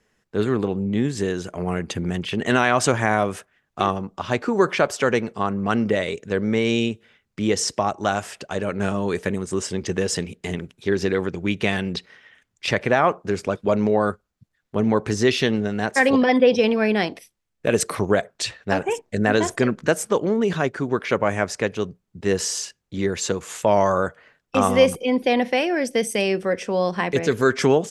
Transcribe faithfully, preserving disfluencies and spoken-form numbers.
those were little newses I wanted to mention. And I also have um, a haiku workshop starting on Monday. There may be a spot left. I don't know if anyone's listening to this and, and hears it over the weekend. Check it out. There's like one more one more position, then that's starting full. Monday, January ninth. That is correct. That okay. is, and that Fantastic. is gonna that's the only haiku workshop I have scheduled this year so far. Is um, this in Santa Fe or is this a virtual hybrid? It's a virtual.